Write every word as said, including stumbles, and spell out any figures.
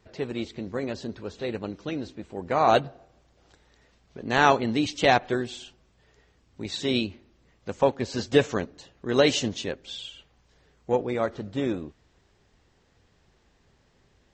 Activities can bring us into a state of uncleanness before God. But now in these chapters, we see the focus is different. Relationships, what we are to do.